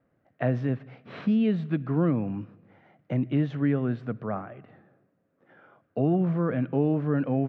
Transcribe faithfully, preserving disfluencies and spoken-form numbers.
as if he is the groom and Israel is the bride. Over and over and over